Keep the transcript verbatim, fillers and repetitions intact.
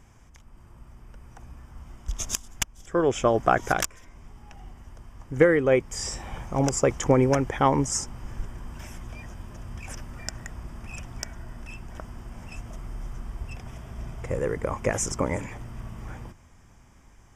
Turtle shell backpack. Very light, almost like twenty-one pounds. Okay, there we go. Gas is going in.